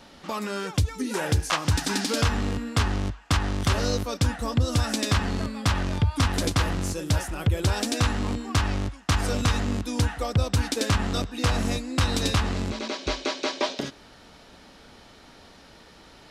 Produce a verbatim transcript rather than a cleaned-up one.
Bonne, vi er alle sammen din ven. Glad for du er kommet herhen. Du kan danse eller snakke eller hen, så længe du er godt op i den og bliver hængende længe.